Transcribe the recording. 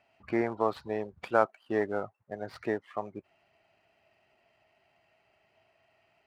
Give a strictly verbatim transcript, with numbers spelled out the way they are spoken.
game was named Clock Jaeger, an escape from the